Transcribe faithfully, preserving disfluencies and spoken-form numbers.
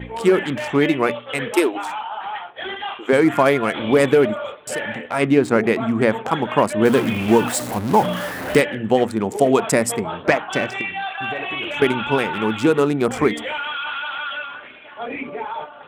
here in trading, right, entails verifying, right, whether the, the ideas, right, that you have come across, whether it works or not. That involves, you know, forward testing, back testing, developing a trading plan, you know, journaling your trades.